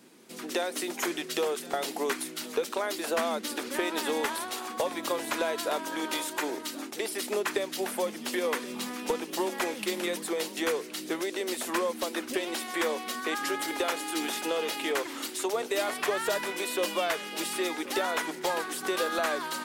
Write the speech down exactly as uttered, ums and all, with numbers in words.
Dancing through the dust and growth. The climb is hard, the pain is old. All becomes light at blue disco. This is no temple for the pure, but the broken came here to endure. The rhythm is rough and the pain is pure. A truth we dance to is not a cure. So when they ask us how do we survive, we say we dance, we born, we stayed alive.